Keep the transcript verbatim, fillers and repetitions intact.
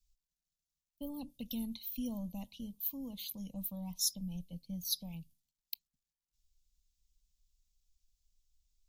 Philip began to feel that he had foolishly overestimated his strength.